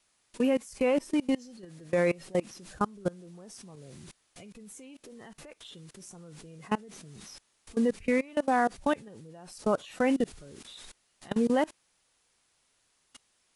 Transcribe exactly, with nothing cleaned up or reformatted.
We had scarcely visited the various lakes of Cumberland and Westmoreland, and conceived an affection for some of the inhabitants, when the period of our appointment with our Scotch friend approached, and we left